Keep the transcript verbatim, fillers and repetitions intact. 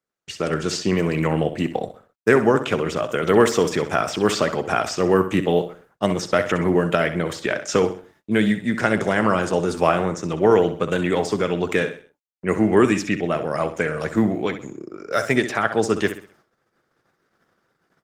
that are just seemingly normal people. There were killers out there. There were sociopaths. There were psychopaths. There were people on the spectrum who weren't diagnosed yet. So, you know, you, you kind of glamorize all this violence in the world, but then you also got to look at, you know, who were these people that were out there? Like who, like, I think it tackles a different